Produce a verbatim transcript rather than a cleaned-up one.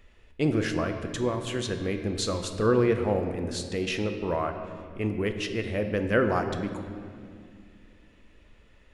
English-like, the two officers had made themselves thoroughly at home in the station abroad, in which it had been their lot to be